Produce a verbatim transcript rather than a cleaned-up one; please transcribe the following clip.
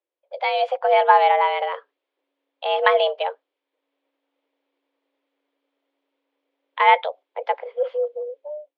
Yo también hubiese escogido el babero, la verdad. Es más limpio. Ahora tú, me toca.